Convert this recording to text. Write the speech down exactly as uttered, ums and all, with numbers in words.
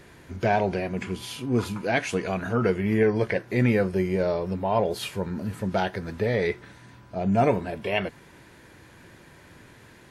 battle damage was was actually unheard of. You look at any of the uh, the models from from back in the day, uh, none of them had damage.